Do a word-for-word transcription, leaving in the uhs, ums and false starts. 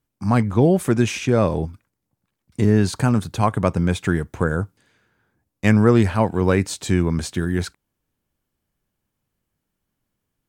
my goal for this show is kind of to talk about the mystery of prayer and really how it relates to a mysterious